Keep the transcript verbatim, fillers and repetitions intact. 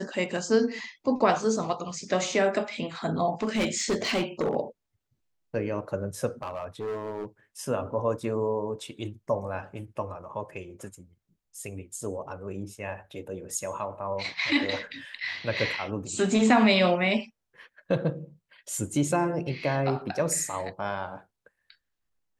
可以，可是不管是什么东西都需要一个平衡哦，不可以吃太多。对哦，可能吃饱了就吃了过后就去运动啦，运动了然后可以自己心里自我安慰一下，觉得有消耗到那个那个卡路里。实际上没有咩？实际上应该比较少吧。